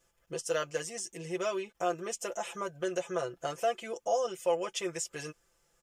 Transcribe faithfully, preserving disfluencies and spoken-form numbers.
Mister Abdelaziz El Hibawi and Mister Ahmed Ben Dahman, and thank you all for watching this presentation.